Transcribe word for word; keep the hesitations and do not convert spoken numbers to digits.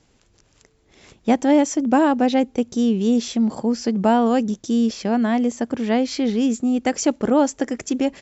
Я твоя судьба, обожать такие вещи, мху, судьба, логики, еще анализ окружающей жизни, и так все просто, как тебе